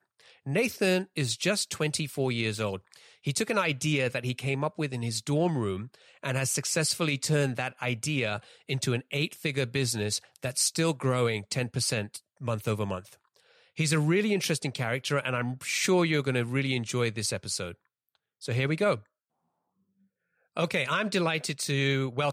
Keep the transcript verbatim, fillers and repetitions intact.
Nathan is just twenty-four years old. He took an idea that he came up with in his dorm room and has successfully turned that idea into an eight-figure business that's still growing ten percent month over month. He's a really interesting character, and I'm sure you're going to really enjoy this episode. So here we go. Okay, I'm delighted to welcome